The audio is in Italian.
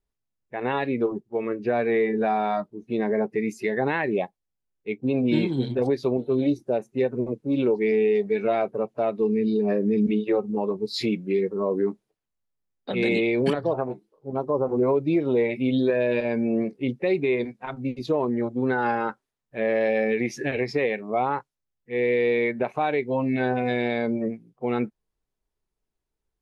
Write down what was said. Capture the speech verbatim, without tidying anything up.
canari dove si può mangiare la cucina caratteristica canaria e quindi Mm. da questo punto di vista stia tranquillo che verrà trattato nel, nel miglior modo possibile proprio. Va bene. E una cosa, una cosa volevo dirle, il, ehm, il Teide ha bisogno di una eh, ris- riserva eh, da fare con, ehm, con